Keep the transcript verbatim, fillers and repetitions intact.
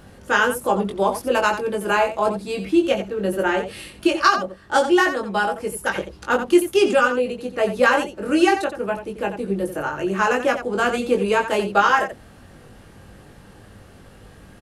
Fans comment box में लगाते हुए नजर आए और ये भी कहते हुए नजर आए कि अब अगला नंबर किसका है, अब किसकी जान लेने की तैयारी रिया चक्रवर्ती करती हुई नजर आ रही है। हालांकि आपको बता दें कि रिया कई बार